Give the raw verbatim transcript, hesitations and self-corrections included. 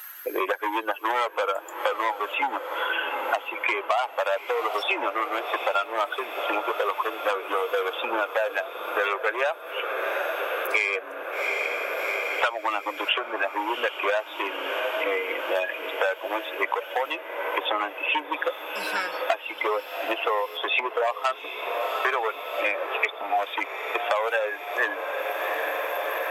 de las viviendas nuevas para, para nuevos vecinos. Así que va para todos los vecinos, no, no es para nueva gente, sino que para los, los, los vecinos acá de la, de la localidad. Eh, estamos con la construcción de las viviendas que hacen eh, la, esta, como es, de Corfone, que son antisísmicas. Uh-huh. Así que bueno, en eso se sigue trabajando, pero bueno, eh, es como así, es ahora el, el